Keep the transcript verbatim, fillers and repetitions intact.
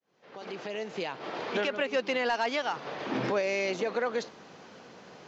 Con diferencia. ¿Y no qué precio mismo. tiene la gallega? Pues yo creo que